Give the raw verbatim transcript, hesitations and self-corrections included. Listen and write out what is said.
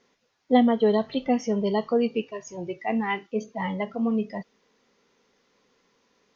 La mayor aplicación de la codificación de canal está en la comunicación.